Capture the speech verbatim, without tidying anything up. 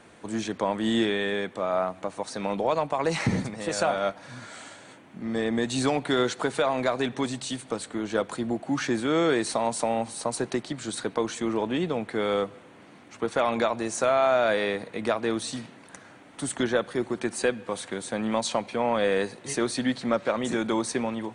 Aujourd'hui, j'ai pas envie et pas, pas forcément le droit d'en parler. C'est ça. Euh, mais, mais disons que je préfère en garder le positif parce que j'ai appris beaucoup chez eux et sans, sans, sans cette équipe, je ne serais pas où je suis aujourd'hui. Donc, euh, je préfère en garder ça et, et garder aussi tout ce que j'ai appris aux côtés de Seb parce que c'est un immense champion et c'est aussi lui qui m'a permis de, de hausser mon niveau.